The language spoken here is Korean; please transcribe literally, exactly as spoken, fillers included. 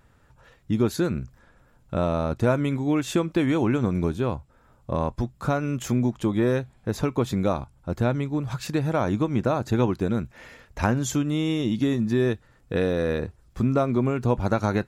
이것은 어, 대한민국을 시험대 위에 올려놓은 거죠. 어, 북한, 중국 쪽에 설 것인가? 대한민국은 확실히 해라 이겁니다. 제가 볼 때는 단순히 이게 이제 에, 분담금을 더 받아가겠다.